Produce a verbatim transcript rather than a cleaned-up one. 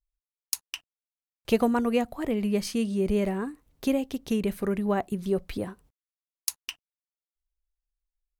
Kĩgomano gĩa kwarĩrĩria ciĩgiĩ rĩera kĩrekĩkĩire bũrũri wa Ethiopia.